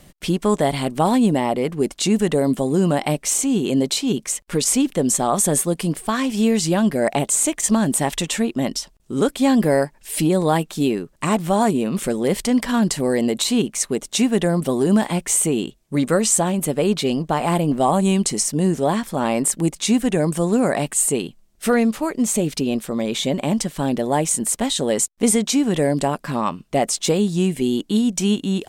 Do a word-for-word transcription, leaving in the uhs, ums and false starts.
People that had volume added with Juvederm Voluma X C in the cheeks perceived themselves as looking five years younger at six months after treatment. Look younger, feel like you. Add volume for lift and contour in the cheeks with Juvederm Voluma X C. Reverse signs of aging by adding volume to smooth laugh lines with Juvederm Volure X C. For important safety information and to find a licensed specialist, visit Juvederm dot com. That's J U V E D E